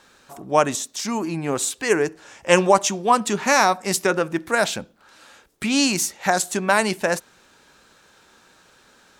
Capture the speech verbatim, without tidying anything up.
what is true in your spirit and what you want to have instead of depression. Peace has to manifest